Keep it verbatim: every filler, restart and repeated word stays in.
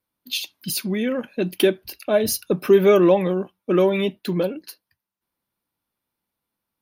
This weir had kept ice upriver longer, allowing it to melt.